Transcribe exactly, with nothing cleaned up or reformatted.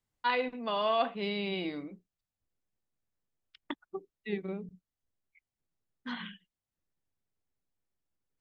Ai, morre. Digo.